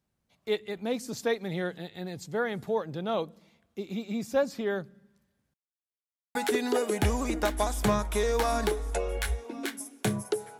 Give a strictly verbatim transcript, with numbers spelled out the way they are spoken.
it, it makes a statement here, and it's very important to note. He, he says here, everything where we do it a pass my K one.